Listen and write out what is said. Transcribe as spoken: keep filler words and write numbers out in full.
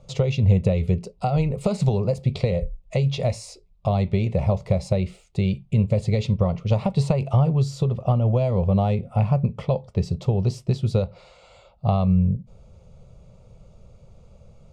frustration here, David. I mean, first of all, let's be clear. H S I B, the Healthcare Safety Investigation Branch, which I have to say I was sort of unaware of, and I, I hadn't clocked this at all. This this was a um,